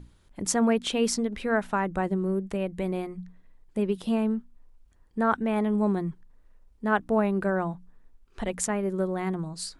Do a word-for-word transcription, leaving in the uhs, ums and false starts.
In some way chastened and purified by the mood they had been in, they became not man and woman, not boy and girl, but excited little animals.